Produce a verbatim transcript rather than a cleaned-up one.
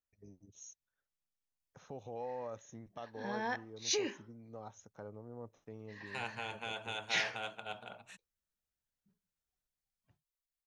Mas forró, assim, pagode, Ah, eu não tchiu! consigo. Nossa, cara, eu não me mantenho ali. Não me mantenho.